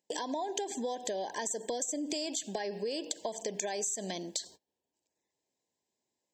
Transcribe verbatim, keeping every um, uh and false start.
The amount of water as a percentage by weight of the dry cement.